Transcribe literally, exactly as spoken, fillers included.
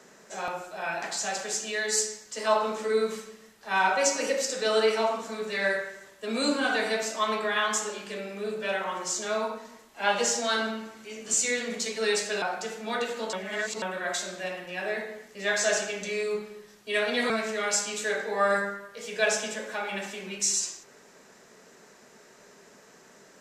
of uh, exercise for skiers to help improve uh, basically hip stability, help improve their the movement of their hips on the ground so that you can move better on the snow. Uh, this one, the series in particular, is for the diff more difficult in one direction than in the other. These are exercises you can do, you know, in your home if you're on a ski trip, or if you've got a ski trip coming in a few weeks.